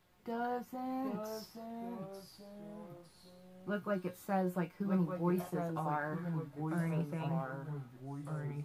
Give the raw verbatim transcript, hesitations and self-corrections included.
doesn't, doesn't look like it says like who any voices are or anything.